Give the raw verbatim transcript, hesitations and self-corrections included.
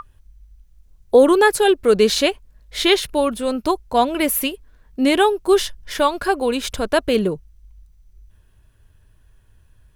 অরুণাচল প্রদেশে শেষ পর্যন্ত কংগ্রেসই নিরঙ্কুশ সংখ্যাগরিষ্ঠতা পেল।